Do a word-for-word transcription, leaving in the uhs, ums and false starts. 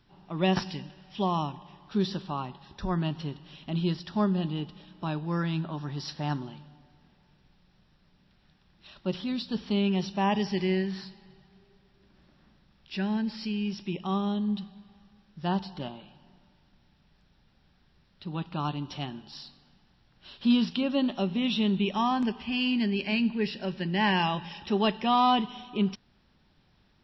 arrested, flogged, crucified, tormented, and he is tormented by worrying over his family. But here's the thing, as bad as it is, John sees beyond that day to what God intends. He is given a vision beyond the pain and the anguish of the now to what God intends.